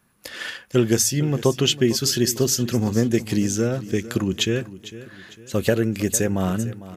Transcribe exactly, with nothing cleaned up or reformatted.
Îl găsim totuși pe Iisus Hristos într-un moment de criză, pe cruce, sau chiar în Ghețeman,